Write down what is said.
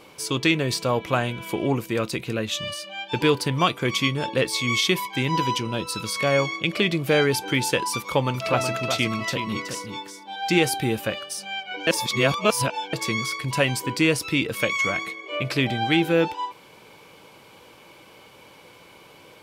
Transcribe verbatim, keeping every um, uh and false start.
Sordino style playing for all of the articulations. The built-in microtuner lets you shift the individual notes of a scale, including various presets of common classical, common classical tuning, tuning techniques. techniques. D S P effects. Settings contains the D S P effect rack, including reverb,